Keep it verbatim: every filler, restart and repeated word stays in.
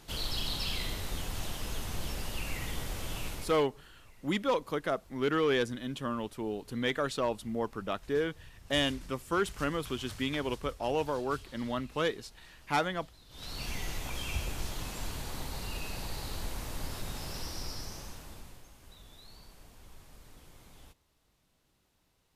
So we built ClickUp literally as an internal tool to make ourselves more productive. And the first premise was just being able to put all of our work in one place. Having a